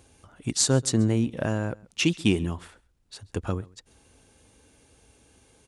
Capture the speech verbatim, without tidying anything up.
"It's certainly uh, cheeky enough," said the poet.